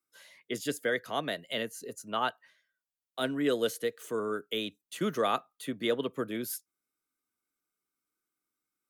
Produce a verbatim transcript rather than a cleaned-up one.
is just very common, and it's it's not unrealistic for a two drop to be able to produce